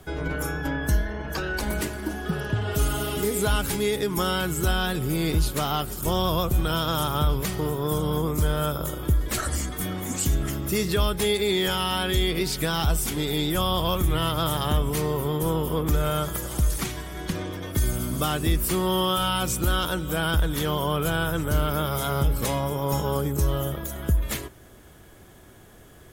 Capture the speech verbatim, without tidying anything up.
زخمی مزل هیچ وقت خواب نمونم تی جادی یاریش کس میار نمونم بعدی تو اصلا دنیاره نخوای من